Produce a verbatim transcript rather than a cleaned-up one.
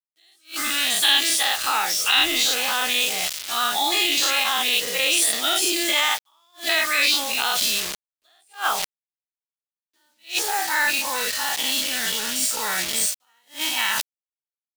Such that hard. I'm gonna show you how to make it. I'm only gonna show you how to make the base, and once you do that, all the decoration will be up to you. Let's go! The base of our card before we cut anything or do any scoring is five and a half.